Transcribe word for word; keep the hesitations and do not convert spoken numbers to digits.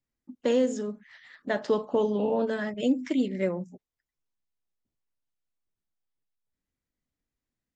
O peso da tua coluna é incrível.